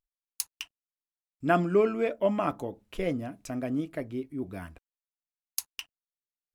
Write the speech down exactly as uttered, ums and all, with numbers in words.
Nam Lolwe omako Kenya, Tanganyika gi Uganda.